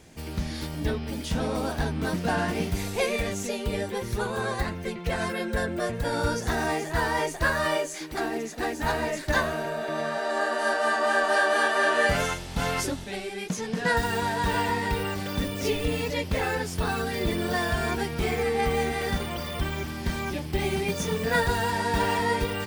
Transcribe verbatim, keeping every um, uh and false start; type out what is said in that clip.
No control of my body. Hey, I've seen you before. I think I remember those eyes, eyes, eyes, eyes, eyes, eyes, eyes. So baby, tonight the D J got us falling in love again. Yeah, baby, tonight.